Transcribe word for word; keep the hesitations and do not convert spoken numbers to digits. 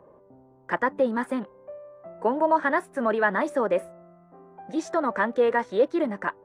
語っていません。今後も話すつもりはないそうです。技師との関係が冷え切る中、